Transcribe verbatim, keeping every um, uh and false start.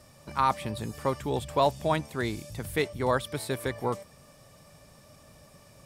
options in Pro Tools twelve point three to fit your specific work.